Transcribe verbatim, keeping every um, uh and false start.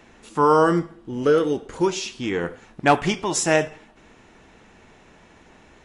firm little push here. Now people said,